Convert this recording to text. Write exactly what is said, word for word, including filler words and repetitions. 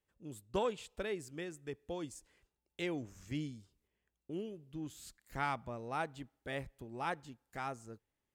uns dois, três meses depois, eu vi um dos cabas lá de perto, lá de casa,